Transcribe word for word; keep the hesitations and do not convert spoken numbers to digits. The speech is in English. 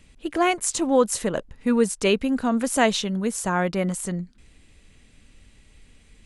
He glanced towards Philip, who was deep in conversation with Sarah Dennison.